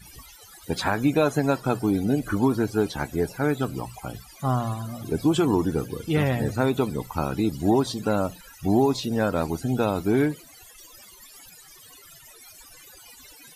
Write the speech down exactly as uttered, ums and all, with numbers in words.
자기가 생각하고 있는 그곳에서의 자기의 사회적 역할, 아. 그러니까 소셜 롤이라고 하죠. 예. 네, 사회적 역할이 무엇이다, 무엇이냐라고 생각을